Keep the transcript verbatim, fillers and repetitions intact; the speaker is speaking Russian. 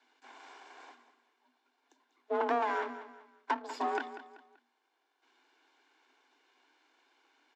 Обзор.